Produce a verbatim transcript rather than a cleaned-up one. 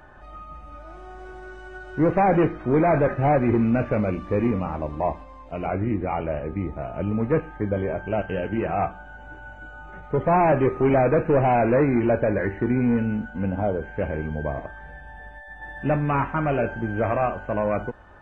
يصادف ولادة هذه النسمة الكريمة على الله العزيز على أبيها المجسد لأخلاق أبيها، تصادف ولادتها ليلة العشرين من هذا الشهر المبارك، لما حملت بالزهراء صلوات